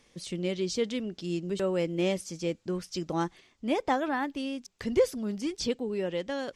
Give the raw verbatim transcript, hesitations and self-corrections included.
Shuneri Shedrimki Mushowe Nes je dos jigdwa ne dagrandi kendes ngunjin chegu yore da